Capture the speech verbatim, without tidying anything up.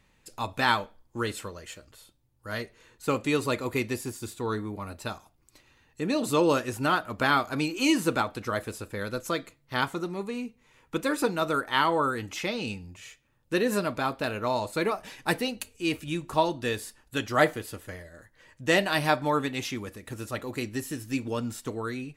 about race relations, right? So it feels like, okay, this is the story we want to tell. Emile Zola is not about, I mean, is about the Dreyfus Affair. That's like half of the movie. But there's another hour and change that isn't about that at all. So I don't, I think if you called this the Dreyfus Affair, then I have more of an issue with it. Because it's like, okay, this is the one story